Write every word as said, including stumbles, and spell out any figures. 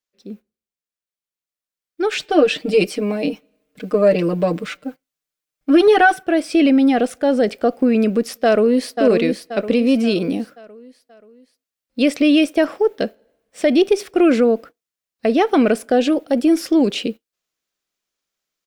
«Ну что ж, дети мои», — проговорила бабушка, — «вы не раз просили меня рассказать какую-нибудь старую историю о привидениях. Если есть охота, садитесь в кружок, а я вам расскажу один случай».